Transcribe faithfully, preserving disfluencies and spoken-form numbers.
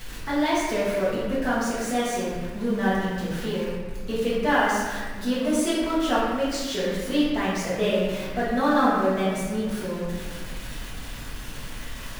Unless therefore it becomes excessive, do not interfere. If it does, give the simple chalk mixture three times a day, but no longer than is needful.